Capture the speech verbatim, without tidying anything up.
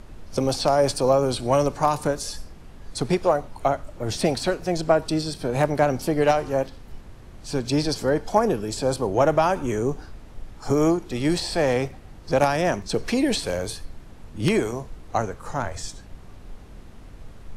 the Messiah to others, one of the prophets. So people are, are, are seeing certain things about Jesus, but they haven't got him figured out yet. So Jesus very pointedly says, but what about you? Who do you say that I am? So Peter says, you are the Christ.